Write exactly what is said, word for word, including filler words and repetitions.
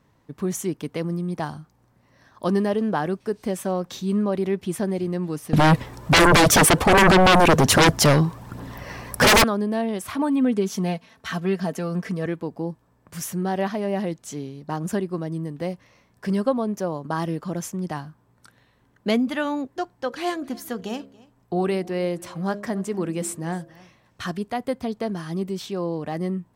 볼 수 있기 때문입니다. 어느 날은 마루 끝에서 긴 머리를 빗어내리는 모습을 먼 곳에서 보는 것만으로도 좋았죠. 그러던 어느 날 사모님을 대신해 밥을 가져온 그녀를 보고 무슨 말을 하여야 할지 망설이고만 있는데 그녀가 먼저 말을 걸었습니다. 맨드롱 똑똑 하양 듭속에 오래돼 정확한지 모르겠으나 밥이 따뜻할 때 많이 드시오 라는